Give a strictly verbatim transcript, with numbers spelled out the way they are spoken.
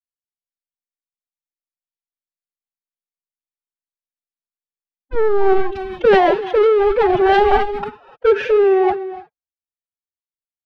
嗯，对，所以我感觉就是